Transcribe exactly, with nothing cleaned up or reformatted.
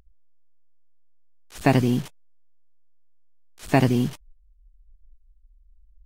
Fetty. Fetty.